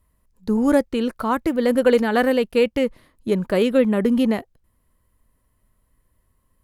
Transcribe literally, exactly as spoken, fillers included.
தூரத்தில் காட்டு விலங்குகளின் அலறலைக் கேட்டு என் கைகள் நடுங்கின.